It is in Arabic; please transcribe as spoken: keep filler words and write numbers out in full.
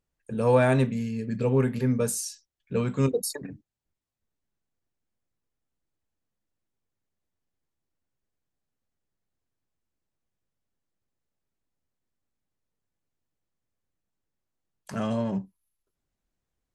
اللي هو يعني بي... بيضربوا رجلين بس، لو يكونوا لابسين. اه.